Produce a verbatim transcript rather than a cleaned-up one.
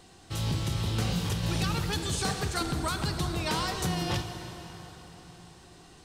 We got a pencil sharp and traffic rhymes like on the island.